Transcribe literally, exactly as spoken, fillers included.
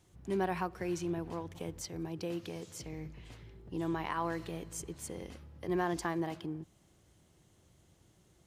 No matter how crazy my world gets, or my day gets, or, you know, my hour gets, it's a, an amount of time that I can